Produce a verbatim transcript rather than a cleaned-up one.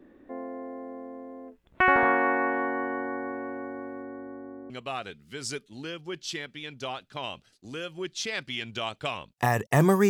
About it, visit live with champion dot com. live with champion dot com. At Emory